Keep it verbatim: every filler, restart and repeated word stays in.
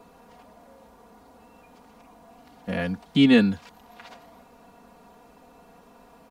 And Keenan